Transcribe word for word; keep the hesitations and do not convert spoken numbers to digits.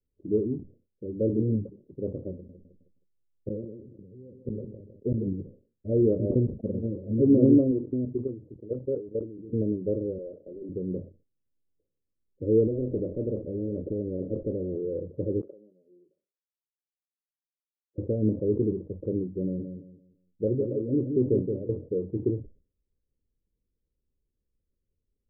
ابتدائي برضه فترة حاجة أيوة هم هم يكونوا كده بالثلاثة وبرضه يجيبنا من بره حاجات جنبها فهي لازم تبقى قدرة في أي مكان يعني حتى لو شهادة فاهم الحاجات اللي بتفكرني بزمان برجع لأيام الكوكب عارف فكرة